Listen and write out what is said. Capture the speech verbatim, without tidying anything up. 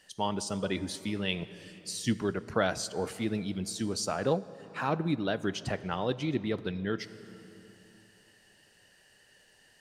respond to somebody who's feeling super depressed or feeling even suicidal? How do we leverage technology to be able to nurture